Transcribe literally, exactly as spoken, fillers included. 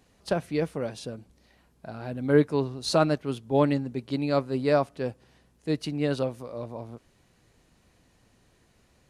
tough year for us. Um, I had a miracle son that was born in the beginning of the year after thirteen years of, of, of